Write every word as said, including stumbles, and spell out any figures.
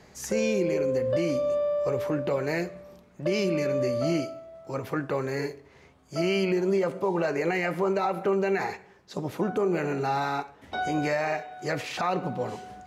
சியிலிருந்து D ஒரு full tone, டியிலிருந்து இ ஒரு full tone, இயிலிருந்து F போகக்கூடாது, ஏன்னா எஃப் வந்து ஆஃப் டோன் தானே. ஸோ இப்போ ஃபுல் டோன் வேணும்னா இங்கே எஃப் ஷார்ப்பு போகணும்.